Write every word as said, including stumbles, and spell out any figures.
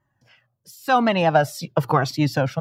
So many of us, of course, use social